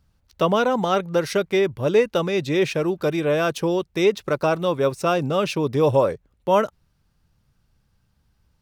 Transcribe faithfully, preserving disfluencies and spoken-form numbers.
તમારા માર્ગદર્શકે ભલે તમે જે શરૂ કરી રહ્યા છો તે જ પ્રકારનો વ્યવસાય ન શોધ્યો હોય, પણ